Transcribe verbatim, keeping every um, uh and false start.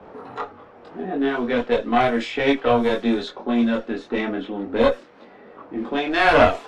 And now we got that miter shaped. All we got to do is clean up this damage a little bit and clean that up.